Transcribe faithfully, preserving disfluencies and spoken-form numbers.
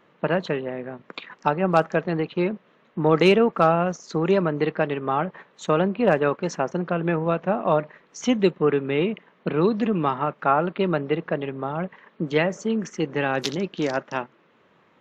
पता चल जाएगा। आगे हम बात करते हैं, देखिए मोढेरा का सूर्य मंदिर का निर्माण सोलंकी राजाओं के शासनकाल में हुआ था और सिद्धपुर में रुद्र महाकाल के मंदिर का निर्माण जय सिंह सिद्धराज ने किया था।